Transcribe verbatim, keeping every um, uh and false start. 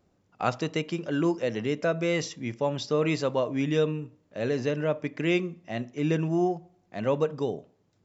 after taking a look at the database, we found stories about William Alexander Pickering and Ian Woo and Robert Goh